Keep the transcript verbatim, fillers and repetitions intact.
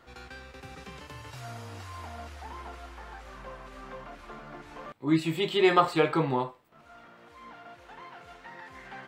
Oui, il suffit qu'il ait martial comme moi.